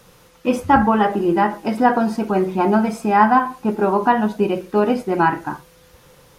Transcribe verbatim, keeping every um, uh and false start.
Esta volatilidad es la consecuencia no deseada que provocan los directores de marca.